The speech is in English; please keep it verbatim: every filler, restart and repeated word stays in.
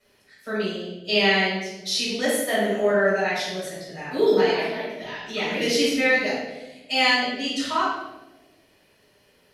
for me, and she lists them in order that I should listen to them. Ooh, like, I like that. Yeah, because she's very good. And the top